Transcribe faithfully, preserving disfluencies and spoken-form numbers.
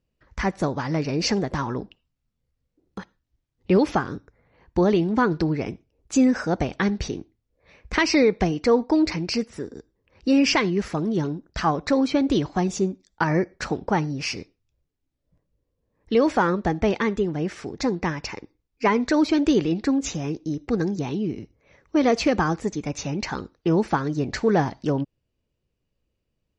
他走完了人生的道路。刘访，柏林望都人，今河北安平。他是北周功臣之子，因善于逢迎，讨周宣帝欢心，而宠冠一时。刘访本被按定为辅政大臣，然周宣帝临终前已不能言语，为了确保自己的前程，刘访引出了有